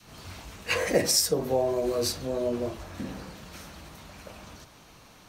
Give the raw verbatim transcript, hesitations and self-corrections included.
Subhanallah, subhanallah.